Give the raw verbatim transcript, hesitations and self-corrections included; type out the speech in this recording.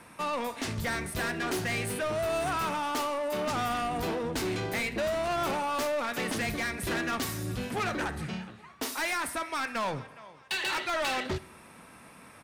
Gangsta no stay so. Hey no, I mean say gangsta no. Full of that. I ask some man now. I go around.